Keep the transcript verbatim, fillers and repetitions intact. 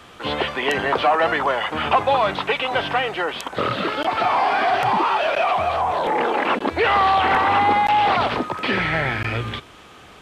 The aliens are everywhere. Avoid speaking to strangers.